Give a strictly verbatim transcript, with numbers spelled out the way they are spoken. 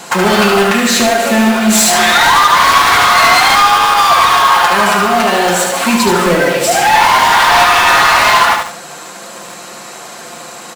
Winning new short films, as well as feature films.